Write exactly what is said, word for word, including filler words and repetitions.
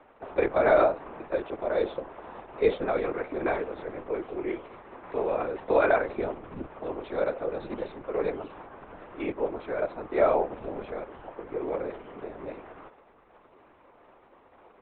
preparada, está hecho para eso. Es un avión regional, o sea que puede cubrir toda, toda la región. Podemos llegar hasta Brasil sin problemas. Y podemos llegar a Santiago, podemos llegar a cualquier lugar de, de México.